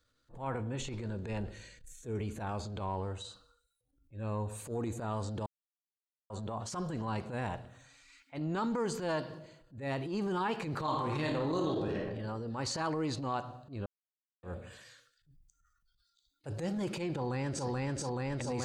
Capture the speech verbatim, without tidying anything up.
part of Michigan have been thirty thousand dollars, you know, forty thousand dollars, something like that. And numbers that that even I can comprehend a little bit, you know, that my salary's not, you know, but then they came to Lansing, Lansing, Lansing,